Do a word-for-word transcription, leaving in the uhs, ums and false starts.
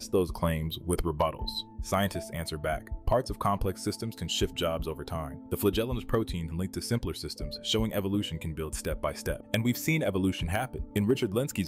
those claims with rebuttals. Scientists answer back. Parts of complex systems can shift jobs over time. The flagellanous protein linked to simpler systems, showing evolution can build step by step. And we've seen evolution happen. In Richard Lenski's